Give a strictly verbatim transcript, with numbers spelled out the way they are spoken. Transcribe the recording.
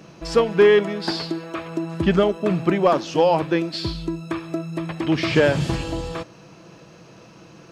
São deles que não cumpriu as ordens do chefe.